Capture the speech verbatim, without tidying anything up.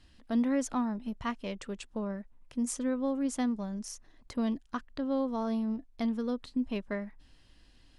under his arm a package which bore considerable resemblance to an octavo volume enveloped in paper.